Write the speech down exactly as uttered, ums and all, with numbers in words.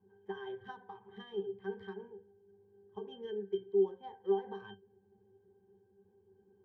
จ่ายค่าปรับให้ทั้งทั้งเขามีเงินติดตัวแค่ร้อยบาท